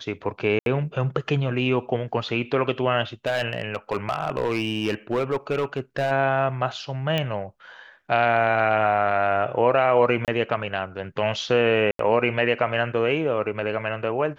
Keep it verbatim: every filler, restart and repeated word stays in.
Sí, porque es un, es un pequeño lío como conseguir todo lo que tú vas a necesitar en, en los colmados y el pueblo creo que está más o menos a hora, hora y media caminando. Entonces, hora y media caminando de ida, hora y media caminando de vuelta.